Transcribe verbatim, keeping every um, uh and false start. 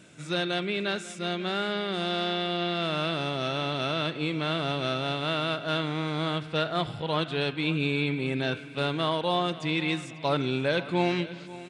نزل من السماء ماء فأخرج به من الثمرات رزقا لكم